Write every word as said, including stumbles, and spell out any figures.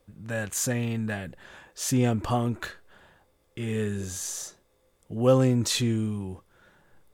that's saying that C M Punk is willing to